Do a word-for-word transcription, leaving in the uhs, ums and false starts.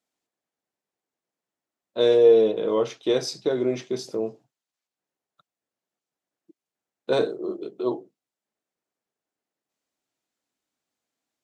É, eu acho que essa que é a grande questão. É, eu eu